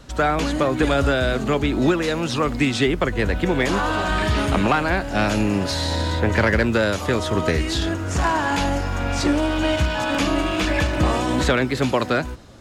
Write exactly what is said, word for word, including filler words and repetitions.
Tals pel tema de Robbie Williams, Rock D J, perquè d'aquí moment, amb l'Anna, ens encarregarem de fer el sorteig. Sabrem qui s'emporta